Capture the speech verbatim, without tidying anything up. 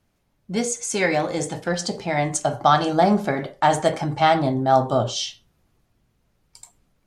This serial is the first appearance of Bonnie Langford as the companion Mel Bush.